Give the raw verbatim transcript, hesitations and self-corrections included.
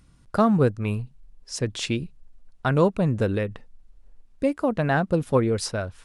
"Come with me," said she, and opened the lid. "Pick out an apple for yourself.